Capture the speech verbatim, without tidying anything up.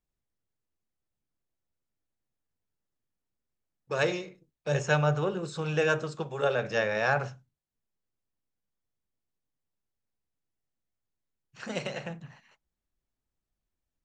भाई ऐसा मत बोल, वो सुन लेगा तो उसको बुरा लग जाएगा यार।